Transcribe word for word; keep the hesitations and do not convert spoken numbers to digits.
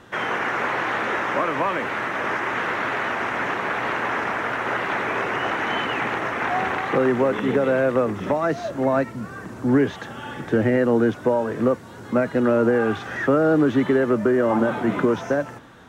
What a volley. Tell you what, you got to have a vice-like wrist to handle this volley. Look, McEnroe there as firm as he could ever be on that, because that